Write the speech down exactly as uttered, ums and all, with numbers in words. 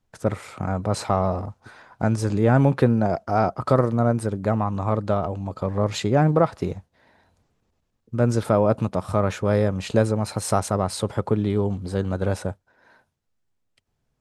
اكتر. آه، بصحى انزل، يعني ممكن أ- اقرر ان انا انزل الجامعة النهاردة او ما اقررش، يعني براحتي يعني. بنزل في اوقات متأخرة شوية، مش لازم اصحى الساعة سبعة الصبح كل يوم زي المدرسة.